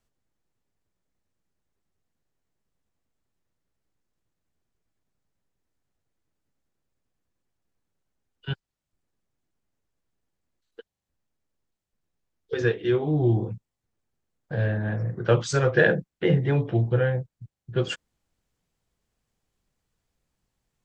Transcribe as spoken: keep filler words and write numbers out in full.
Pois é, eu, é, eu tava precisando até perder um pouco, né?